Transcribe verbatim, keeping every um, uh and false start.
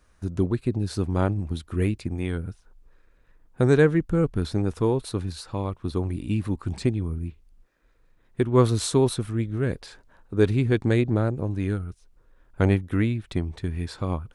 that the wickedness of man was great in the earth, and that every purpose in the thoughts of his heart was only evil continually, it was a source of regret that he had made man on the earth, and it grieved him to his heart.